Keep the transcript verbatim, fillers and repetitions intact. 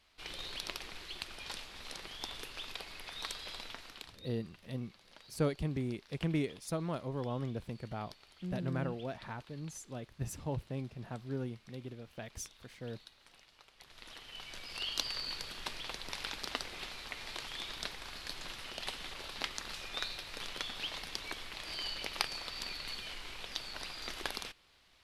And, and so it can be it can be somewhat overwhelming to think about mm-hmm. that no matter what happens, like this whole thing can have really negative effects for sure.